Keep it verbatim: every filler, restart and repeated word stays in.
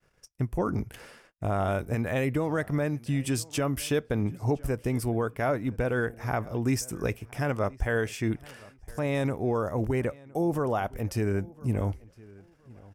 important. Uh, and, and I don't recommend you just jump ship and hope that things will work out. You better have at least like a kind of a parachute plan or a way to overlap into the, you know,